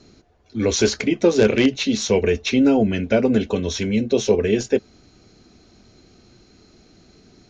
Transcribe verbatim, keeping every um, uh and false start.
Los escritos de Ricci sobre China aumentaron el conocimiento sobre este